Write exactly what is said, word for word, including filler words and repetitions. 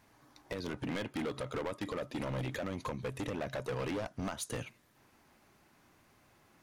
Es el primer piloto acrobático latinoamericano en competir en la categoría Máster.